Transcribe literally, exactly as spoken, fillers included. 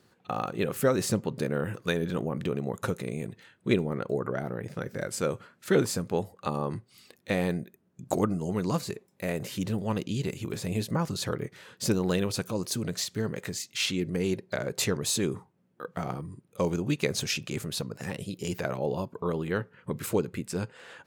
Uh, you know, fairly simple dinner. Lena didn't want to do any more cooking, and we didn't want to order out or anything like that. So fairly simple. Um, and Gordon normally loves it, and he didn't want to eat it. He was saying his mouth was hurting. So then Lena was like, "Oh, let's do an experiment," because she had made uh, tiramisu um, over the weekend. So she gave him some of that. He ate that all up earlier or before the pizza.